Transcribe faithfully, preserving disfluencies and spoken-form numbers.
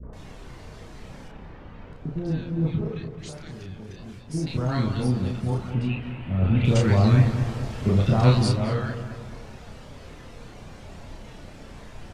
Brown is only a fourteen uh, each way line with a thousand.